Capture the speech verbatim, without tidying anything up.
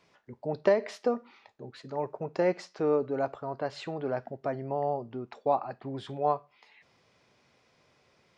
Le contexte, donc c'est dans le contexte de la présentation de l'accompagnement de trois à douze mois